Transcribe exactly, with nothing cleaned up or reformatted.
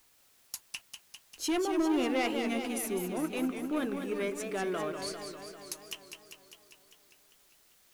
Chiemo mong'ere ahinya Kisumu en kuon gi rech galot.